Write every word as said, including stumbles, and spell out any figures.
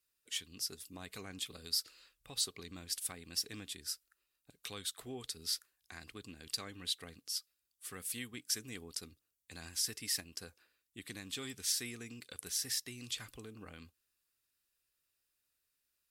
of Michelangelo's possibly most famous images, at close quarters and with no time restraints. For a few weeks in the autumn, in our city centre, you can enjoy the ceiling of the Sistine Chapel in Rome.